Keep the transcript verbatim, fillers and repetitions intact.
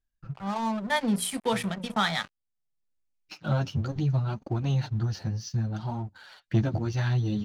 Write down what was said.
哦，那你去过什么地方呀？呃，挺多地方啊，国内很多城市，然后别的国家也